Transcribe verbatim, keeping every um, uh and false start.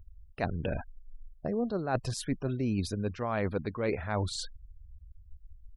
Gander. They want a lad to sweep the leaves in the drive at the great house.